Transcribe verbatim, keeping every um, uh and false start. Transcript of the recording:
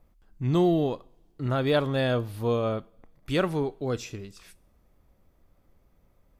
Ну, наверное, в первую очередь